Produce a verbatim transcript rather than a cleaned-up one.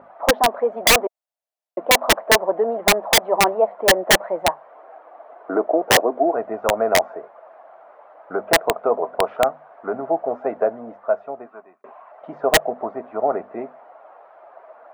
Prochain président des le quatre octobre deux mille vingt-trois durant l'I F T M Tapresa. Le compte à rebours est désormais lancé. Le quatre octobre prochain, le nouveau conseil d'administration des E D C, qui sera composé durant l'été,